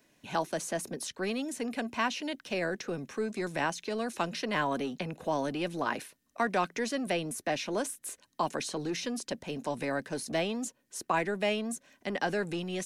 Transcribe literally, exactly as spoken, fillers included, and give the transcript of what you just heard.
health assessment screenings, and compassionate care to improve your vascular functionality and quality of life. Our doctors and vein specialists offer solutions to painful varicose veins, spider veins, and other venous